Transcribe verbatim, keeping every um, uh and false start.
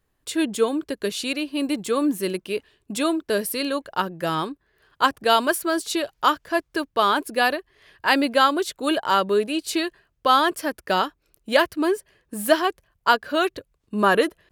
چھُ جۆم تہٕ کٔشیٖر ہٕنٛدِ جۆم ضِلہٕ کہِ جۆم تَحصیٖلُک اَکھ گام اَتھ گامَس منٛز چھِ اکھ ہتھ تہٕ پانٛژ گَرٕ اَمہِ گامٕچ کُل آبٲدی چھِ پانٛژ ہتھ کاہ یَتھ منٛز زٕ ہتھ اکہأٹھ مرد